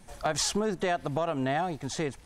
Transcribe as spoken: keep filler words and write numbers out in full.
I've smoothed out the bottom now. You can see it's